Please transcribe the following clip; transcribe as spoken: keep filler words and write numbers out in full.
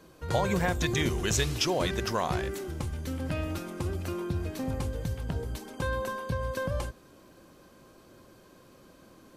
All you have to do is enjoy the drive.